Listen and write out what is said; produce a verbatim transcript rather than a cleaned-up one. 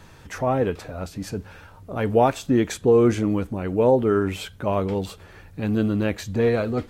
Tried a test. He said, I watched the explosion with my welder's goggles, and then the next day I looked